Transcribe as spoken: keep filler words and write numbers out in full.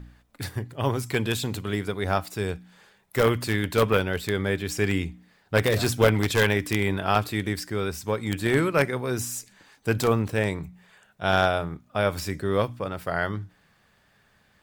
almost conditioned to believe that we have to go to Dublin or to a major city. Like, yeah. It's just when we turn eighteen, after you leave school, this is what you do. Like, it was the done thing. Um, I obviously grew up on a farm.